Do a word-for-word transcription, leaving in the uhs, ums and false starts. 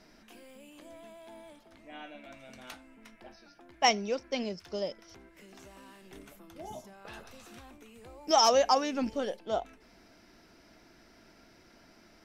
Nah, no, no, no, no. That's just... Ben, your thing is glitched. What? Look, I'll, I'll even put it, look.